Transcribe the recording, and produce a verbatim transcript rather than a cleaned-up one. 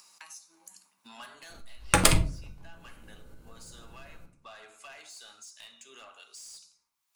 Mandal and his wife Sita Mandal were survived by five sons and two daughters.